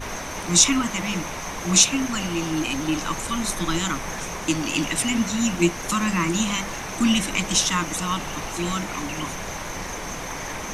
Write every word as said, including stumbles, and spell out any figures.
مش حلوة تمامًا، ومش حلوة لل للأطفال الصغيّرة، ال الأفلام دي بيتفرّج عليها كل فئات الشعب، سواء أطفال أو